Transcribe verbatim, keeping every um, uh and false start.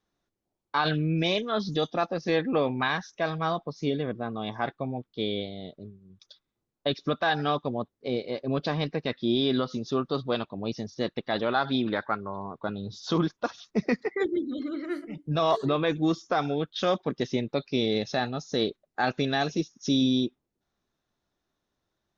Al menos yo trato de ser lo más calmado posible, ¿verdad? No dejar como que mm, explotar, ¿no? Como eh, eh, mucha gente que aquí los insultos, bueno, como dicen, se te cayó la Biblia cuando, cuando insultas. No, no me gusta mucho porque siento que, o sea, no sé, al final si, si